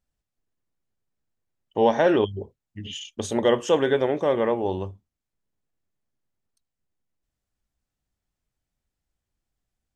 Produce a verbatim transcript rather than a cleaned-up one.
هو حلو، مش بس ما جربتوش قبل كده، ممكن اجربه والله.